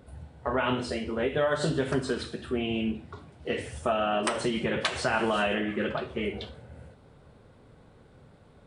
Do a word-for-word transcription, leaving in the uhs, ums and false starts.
around the same delay. There are some differences between if, uh, let's say you get it by satellite or you get it by cable.